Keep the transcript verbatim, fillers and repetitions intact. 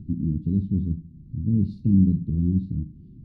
motor. This was a, a very standard device.